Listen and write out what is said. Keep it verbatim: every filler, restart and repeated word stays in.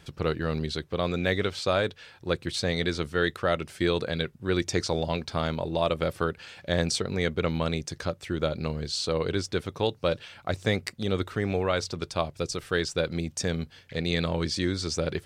to put out your own music. But on the negative side, like you're saying, it is a very crowded field, and it really takes a long time, a lot of effort, and certainly a bit of money to cut through that noise. So it is difficult, but I think, you know, the cream will rise to the top. That's a phrase that me, Tim, and Ian always use, is that if